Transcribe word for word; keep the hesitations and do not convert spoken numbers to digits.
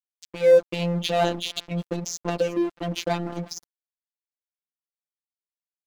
Fear being judged includes sweating and tremors.